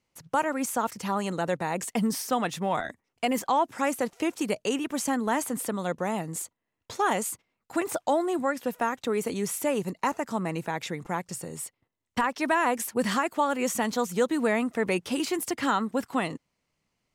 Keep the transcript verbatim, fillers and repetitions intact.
buttery soft Italian leather bags, and so much more. And is all priced at fifty to eighty percent less than similar brands. Plus, Quince only works with factories that use safe and ethical manufacturing practices. Pack your bags with high-quality essentials you'll be wearing for vacations to come with Quince.